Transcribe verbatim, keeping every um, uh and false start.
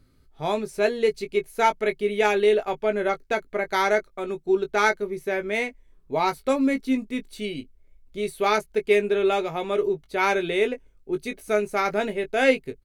हम शल्य चिकित्सा प्रक्रिया लेल अपन रक्तक प्रकारक अनुकूलताक विषयमे वास्तवमे चिन्तित छी। की स्वास्थ्य केन्द्र लग हमर उपचार लेल उचित संसाधन हेतैक?